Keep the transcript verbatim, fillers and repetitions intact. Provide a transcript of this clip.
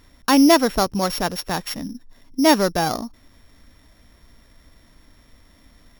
I never felt more satisfaction. Never, Belle.